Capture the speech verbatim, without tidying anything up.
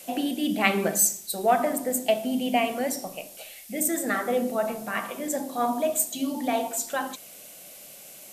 Epididymos. So what is this epididymos? Okay, this is another important part. It is a complex tube-like structure